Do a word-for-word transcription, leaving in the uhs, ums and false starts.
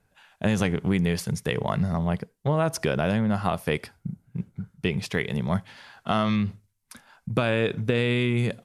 And he's like, we knew since day one. And I'm like, well, that's good. I don't even know how to fake being straight anymore. Um, but they